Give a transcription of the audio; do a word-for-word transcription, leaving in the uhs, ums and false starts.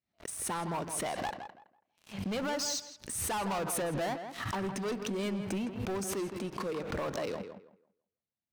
samo od sebe. Ne baš samo od sebe, ali tvoji klijenti postaju ti koji je prodaju.